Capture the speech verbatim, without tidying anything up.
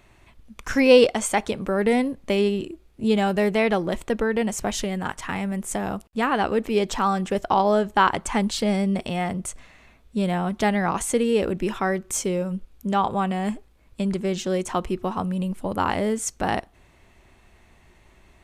create a second burden. They, you know, they're there to lift the burden, especially in that time. And so, yeah, that would be a challenge with all of that attention and, you know, generosity. It would be hard to not want to individually tell people how meaningful that is. But